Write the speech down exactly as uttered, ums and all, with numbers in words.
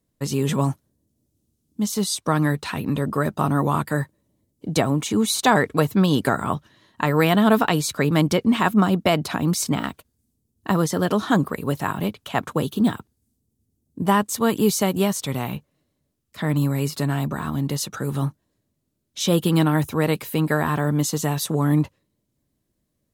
as usual. Missus Sprunger tightened her grip on her walker. Don't you start with me, girl. I ran out of ice cream and didn't have my bedtime snack. I was a little hungry without it, kept waking up. That's what you said yesterday. Kearney raised an eyebrow in disapproval. Shaking an arthritic finger at her, Missus S. warned.